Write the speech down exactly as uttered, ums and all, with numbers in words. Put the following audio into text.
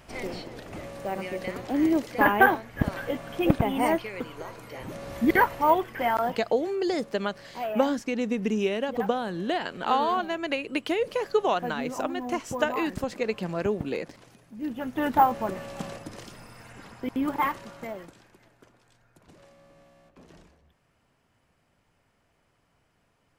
And you five. It's King Penis. You're wholesale. Ska om lite, men vad ska det vibrera på ballen? Ja, mm. nej men det, det kan ju kanske vara nice. Ja, men testa, utforska, det kan vara roligt. Du jump through the teleporter. So you have to stay.